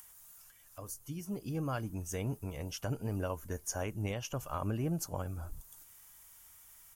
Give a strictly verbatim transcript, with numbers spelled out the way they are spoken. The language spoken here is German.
Aus diesen ehemaligen Senken entstanden im Laufe der Zeit nährstoffarme Lebensräume.